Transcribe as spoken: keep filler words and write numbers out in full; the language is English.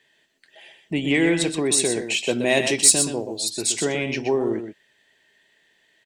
The years of research, the magic symbols, the strange words,